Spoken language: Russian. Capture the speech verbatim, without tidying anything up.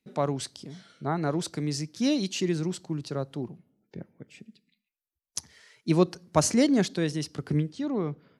по-русски, да, на русском языке и через русскую литературу, в первую очередь. И вот последнее, что я здесь прокомментирую,